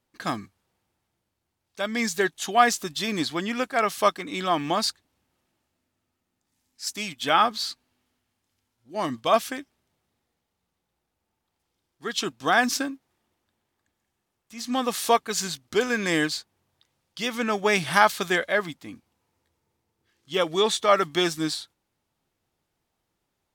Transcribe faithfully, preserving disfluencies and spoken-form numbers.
income. That means they're twice the genius. When you look at a fucking Elon Musk, Steve Jobs, Warren Buffett, Richard Branson, these motherfuckers is billionaires giving away half of their everything. Yet we'll start a business